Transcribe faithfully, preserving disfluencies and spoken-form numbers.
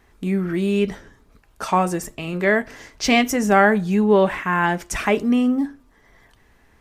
you read causes anger, chances are you will have tightening